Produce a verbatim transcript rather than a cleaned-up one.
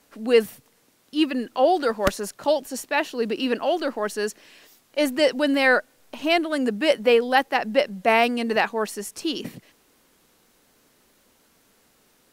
with even older horses, colts especially, but even older horses, is that when they're handling the bit, they let that bit bang into that horse's teeth.